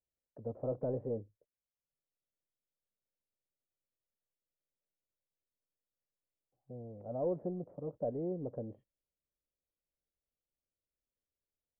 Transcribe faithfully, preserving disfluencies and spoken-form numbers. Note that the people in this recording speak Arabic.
انت اتفرجت عليه فين؟ مم. انا اول فيلم اتفرجت عليه ما كانش.